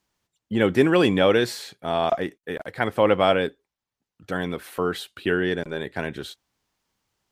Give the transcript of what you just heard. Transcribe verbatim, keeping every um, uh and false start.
you know, didn't really notice. Uh, I I kind of thought about it during the first period, and then it kind of just